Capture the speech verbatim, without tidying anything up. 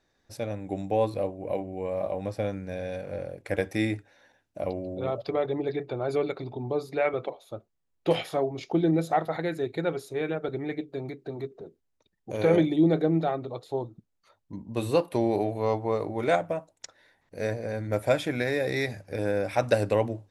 مثلا جمباز او او او مثلا آه، كاراتيه او. لا، بتبقى جميله جدا. عايز اقول لك الجمباز لعبه تحفه تحفه، ومش كل الناس عارفه حاجه زي كده، بس هي لعبه جميله جدا جدا جدا، وبتعمل آه، ليونه جامده عند الاطفال. بالظبط. و- و- و- ولعبة آه، ما فيهاش اللي هي ايه، آه، حد هيضربه،